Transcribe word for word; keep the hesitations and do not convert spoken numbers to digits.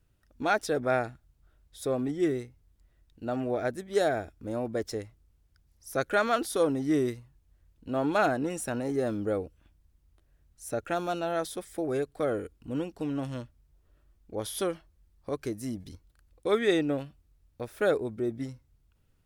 Makyerɛba, sɔɔ me yie, na mewɔ ade bi a me ne wo bɛkyɛ. Sakraman sɔɔ no yie, na ɔmaa ne nsiane yɛɛ mbrɛw. Sakraman ara so fowee kɔr mununkum no ho wɔ sor hɔ kedii bi. Owiei no, ɔfrɛɛ obira bi.